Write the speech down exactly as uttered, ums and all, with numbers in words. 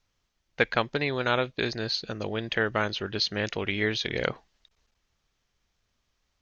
The company went out of business and the wind turbines were dismantled years ago.